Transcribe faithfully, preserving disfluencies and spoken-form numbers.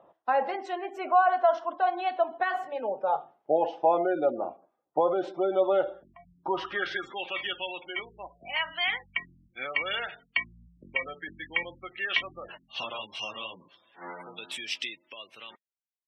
A e din që një cigare ta shkurton jetën pesë minuta. Po është familje na. Po veç këtojnë edhe kush kesh i zgota dhjetë minuta. Edhe? Edhe? Ba në pi cigarët të kesh atë. Haram, haram. Dhe që shtit paltram.